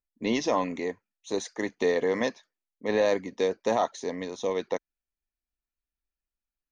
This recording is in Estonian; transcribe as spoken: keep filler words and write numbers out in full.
Nii see ongi, sest kriteeriumid, mille järgi tööd tehakse ja mida soovitakse